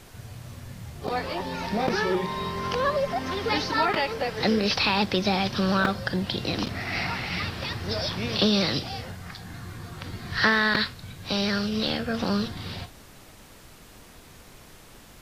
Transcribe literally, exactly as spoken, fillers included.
I'm just happy that I can walk again. And I am never going